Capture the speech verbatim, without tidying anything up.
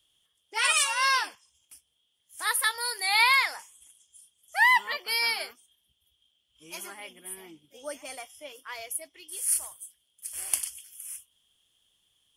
Pega! Passa a mão nela! Ah, preguiça! Essa é grande. O oito ela é feia. Ah, essa é preguiçosa.